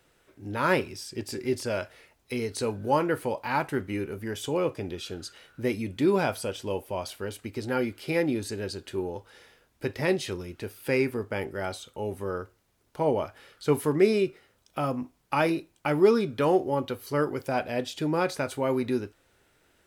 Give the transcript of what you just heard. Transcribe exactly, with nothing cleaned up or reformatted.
nice. It's it's a it's a wonderful attribute of your soil conditions that you do have such low phosphorus, because now you can use it as a tool potentially to favor bentgrass over P O A. So for me, um, I I really don't want to flirt with that edge too much. That's why we do the